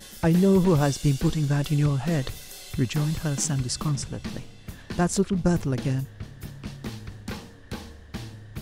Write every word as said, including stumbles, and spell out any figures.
"I know who has been putting that in your head," rejoined Hassan disconsolately. "That's little Bethel again.